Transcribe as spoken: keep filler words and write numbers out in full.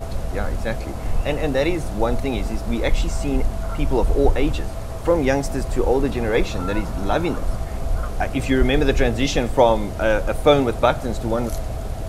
Yeah, exactly. And and that is one thing is, is we actually seen people of all ages, from youngsters to older generation, that is loving this. Uh, if you remember the transition from a, a phone with buttons to one with